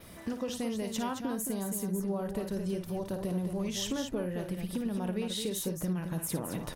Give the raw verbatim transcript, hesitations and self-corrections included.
Nuk është ende qartë nëse janë siguruar tetëdhjetë votat e nevojshme për ratifikimin e marrëveshjes së demarkacionit.